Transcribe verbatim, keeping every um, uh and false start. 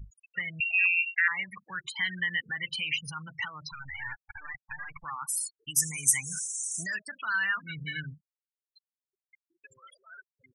been five or ten minute meditations on the Peloton app. I like, I like Ross. He's amazing. Note to file. Mm-hmm. There were a lot of things